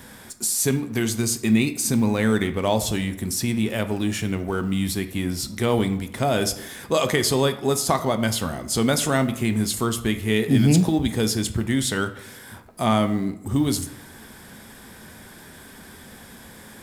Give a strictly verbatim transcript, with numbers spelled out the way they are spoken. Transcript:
sim- there's this innate similarity, but also you can see the evolution of where music is going because, okay, so like let's talk about Mess Around. So Mess Around became his first big hit, and mm-hmm. it's cool because his producer, um, who was